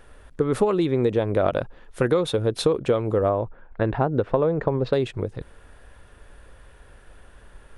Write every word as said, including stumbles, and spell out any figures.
But before leaving the Jangada, Fregoso had sought Joam Garral and had the following conversation with him.